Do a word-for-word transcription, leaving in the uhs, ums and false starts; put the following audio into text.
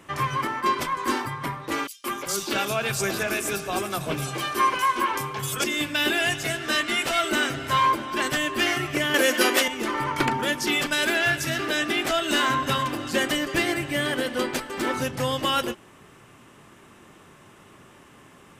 شلوار کوچه رسید بالو نخونی روی منه چه منی گلندم جنه برگردم رچی منه چه منی گلندم جنه برگردم مخ دوماد